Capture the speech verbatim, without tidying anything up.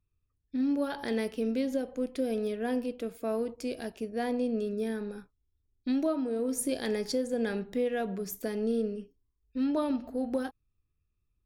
Mbwa anakimbiza puto yenye rangi tofauti akidhani ni nyama. Mbwa mweusi anacheza na mpira bustanini. Mbwa mkubwa